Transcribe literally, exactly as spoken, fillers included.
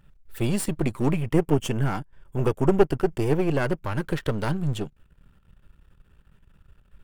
Fees இப்படி கூடிக்கிட்டே போச்சுன்னா உங்க குடும்பத்துக்கு தேவையில்லாத பண கஷ்டம் தான் மிஞ்சும்.